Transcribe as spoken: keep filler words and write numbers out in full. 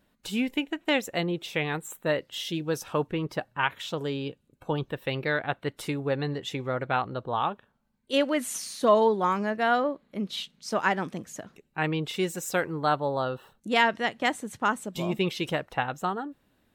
Do you think that there's any chance that she was hoping to actually point the finger at the two women that she wrote about in the blog? It was so long ago, and sh- so I don't think so. I mean, she's a certain level of... Yeah, I guess it's possible. Do you think she kept tabs on them?